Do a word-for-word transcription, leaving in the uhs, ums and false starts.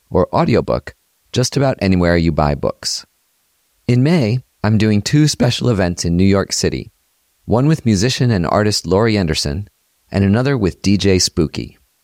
or audiobook just about anywhere you buy books. In May, I'm doing two special events in New York City, one with musician and artist Laurie Anderson, and another with D J Spooky.